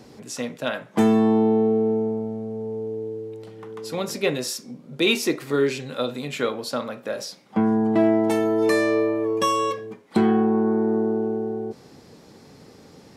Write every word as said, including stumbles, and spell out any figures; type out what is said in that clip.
at the same time. So once again, this basic version of the intro will sound like this.